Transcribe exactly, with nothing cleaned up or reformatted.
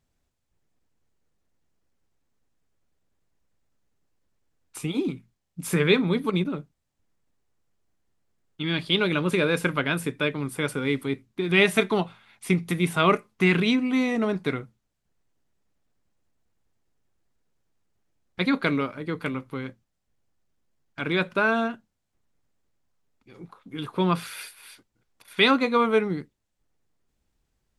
Sí, se ve muy bonito. Y me imagino que la música debe ser bacán si está como en Sega C D. Pues, debe ser como sintetizador terrible noventero. Hay que buscarlo, hay que buscarlo pues. Arriba está el juego más f- feo que acabo de ver. en mi-